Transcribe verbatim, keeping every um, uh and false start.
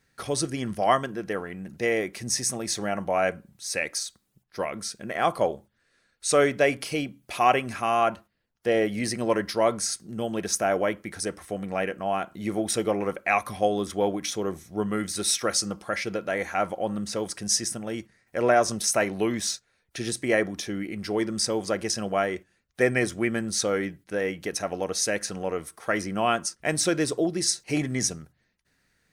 because of the environment that they're in, they're consistently surrounded by sex, drugs, and alcohol. So they keep partying hard. They're using a lot of drugs normally to stay awake because they're performing late at night. You've also got a lot of alcohol as well, which sort of removes the stress and the pressure that they have on themselves consistently. It allows them to stay loose, to just be able to enjoy themselves, I guess, in a way. Then there's women, so they get to have a lot of sex and a lot of crazy nights. And so there's all this hedonism.